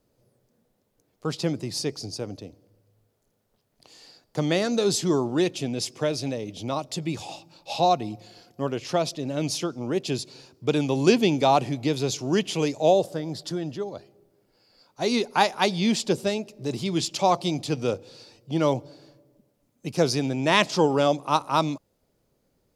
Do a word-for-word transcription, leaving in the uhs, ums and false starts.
First Timothy six and seventeen. Command those who are rich in this present age not to be haughty, nor to trust in uncertain riches, but in the living God who gives us richly all things to enjoy. I, I, I used to think that he was talking to the, you know, because in the natural realm, I, I'm